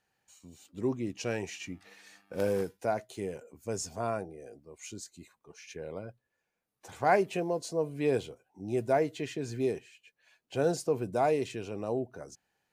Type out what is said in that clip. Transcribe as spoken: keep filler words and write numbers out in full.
w drugiej części takie wezwanie do wszystkich w Kościele: trwajcie mocno w wierze, nie dajcie się zwieść. Często wydaje się, że nauka